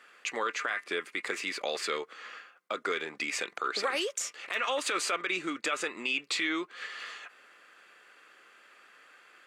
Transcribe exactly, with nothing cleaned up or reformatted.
more attractive because he's also a good and decent person. Right? And also somebody who doesn't need to